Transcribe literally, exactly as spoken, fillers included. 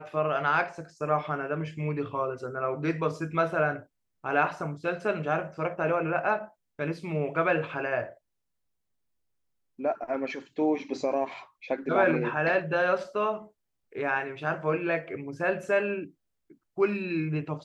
اتفرج، انا عكسك الصراحه، انا ده مش في مودي خالص. انا لو جيت بصيت مثلا على احسن مسلسل، مش عارف اتفرجت عليه ولا لا، كان اسمه جبل الحلال. لا ما شفتوش بصراحة، مش هكدب جبل عليك. الحلال ده يا اسطى، يعني مش عارف اقول لك، مسلسل كل